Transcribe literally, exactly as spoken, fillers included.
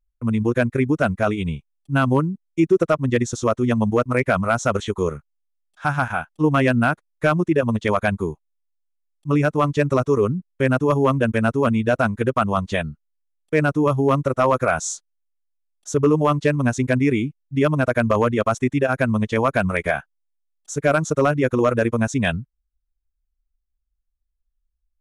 menimbulkan keributan kali ini. Namun, itu tetap menjadi sesuatu yang membuat mereka merasa bersyukur. Hahaha, lumayan nak, kamu tidak mengecewakanku. Melihat Wang Chen telah turun, Penatua Huang dan Penatua Ni datang ke depan Wang Chen. Penatua Huang tertawa keras. Sebelum Wang Chen mengasingkan diri, dia mengatakan bahwa dia pasti tidak akan mengecewakan mereka. Sekarang setelah dia keluar dari pengasingan,